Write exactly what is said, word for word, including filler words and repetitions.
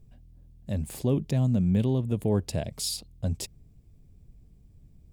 and float down the middle of the vortex until